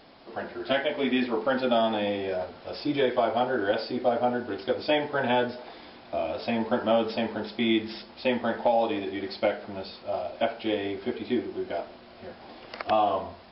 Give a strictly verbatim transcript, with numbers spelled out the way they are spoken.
printer. Technically these were printed on a, a C J five hundred or S C five hundred, but it's got the same print heads, uh, same print modes, same print speeds, same print quality that you'd expect from this uh, F J fifty-two that we've got here. Um,